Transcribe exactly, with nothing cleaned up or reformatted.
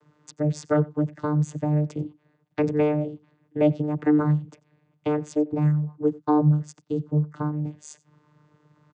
Spurge spoke with calm severity, and Mary, making up her mind, answered now with almost equal calmness.